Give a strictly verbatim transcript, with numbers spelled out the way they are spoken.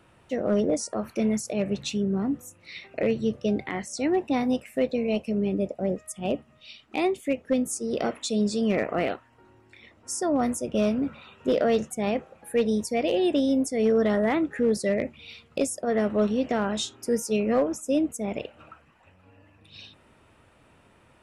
Your oil is often as every three months, or you can ask your mechanic for the recommended oil type and frequency of changing your oil. So once again, the oil type for the twenty eighteen Toyota Land Cruiser is O W twenty synthetic.